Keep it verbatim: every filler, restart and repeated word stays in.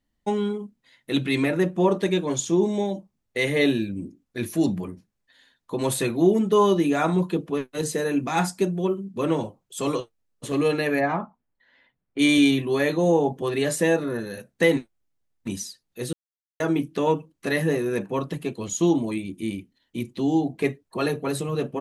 El primer deporte que consumo es el, el fútbol. Como segundo, digamos que puede ser el básquetbol. Bueno, solo, solo N B A. Y luego podría ser eh, tenis. Eso sería mi top tres de, de deportes que consumo. Y, y, y tú, ¿qué, cuáles, cuáles son los deportes